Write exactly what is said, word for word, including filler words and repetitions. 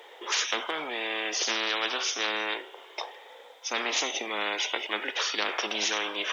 Je sais pas quoi, mais c'est, on va dire, c'est un, c'est un médecin qui m'a, je sais pas, qui m'a plu parce qu'il est intelligent, il est